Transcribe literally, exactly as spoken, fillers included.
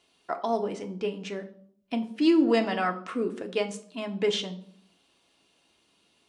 are always in danger, and few women are proof against ambition.